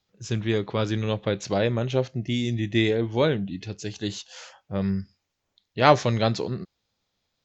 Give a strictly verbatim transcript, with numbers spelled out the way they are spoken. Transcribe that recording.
sind wir quasi nur noch bei zwei Mannschaften, die in die D E L wollen, die tatsächlich, ähm, ja, von ganz unten